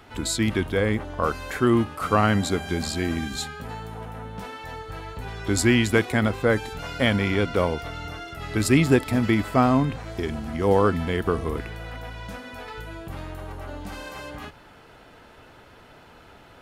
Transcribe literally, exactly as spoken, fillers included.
to see today are true crimes of disease. Disease that can affect any adult. Disease that can be found in your neighborhood.